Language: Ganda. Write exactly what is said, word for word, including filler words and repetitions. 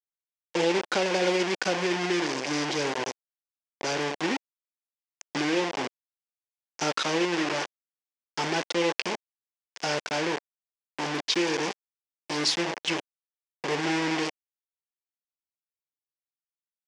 olukalala lw'ebika by'emmere eby'enjawulo balugu, muwogo, akawunga, amatooke, akalo, omuceere, ensujju, lumonde.